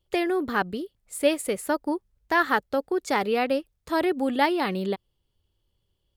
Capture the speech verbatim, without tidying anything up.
ତେଣୁ ଭାବି ସେ ଶେଷକୁ ତା ହାତକୁ ଚାରିଆଡ଼େ ଥରେ ବୁଲାଇ ଆଣିଲା ।